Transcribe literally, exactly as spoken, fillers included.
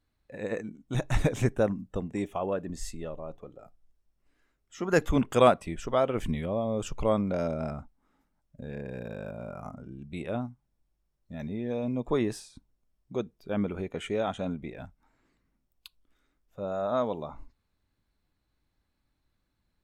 لتنظيف عوادم السيارات ولا شو بدك تكون قراءتي؟ شو بعرفني؟ آه شكرا للبيئة، يعني انه كويس قد اعملوا هيك اشياء عشان البيئة. فا والله